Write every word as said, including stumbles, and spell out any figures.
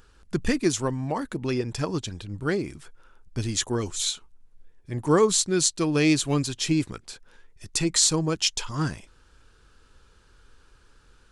The pig is remarkably intelligent and brave, but he's gross. And grossness delays one's achievement. It takes so much time.